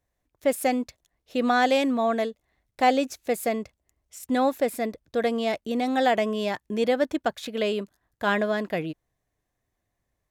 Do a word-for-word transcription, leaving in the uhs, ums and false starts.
Pheasant, Himalayan Monal, kalij pheasant, snow pheasant തുടങ്ങിയ ഇനങ്ങളടങ്ങിയ നിരവധി പക്ഷികളെയും കാണുവാൻ കഴിയും.